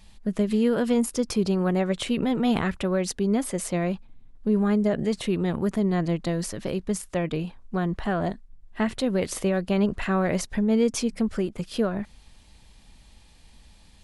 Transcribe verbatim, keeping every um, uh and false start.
with a view of instituting whatever treatment may afterwards be necessary, we wind up the treatment with another dose of Apis thirty, one pellet, after which the organic power is permitted to complete the cure.